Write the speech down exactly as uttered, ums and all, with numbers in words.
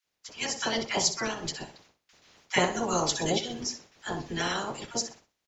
He had studied Esperanto, then the world's religions, and now it was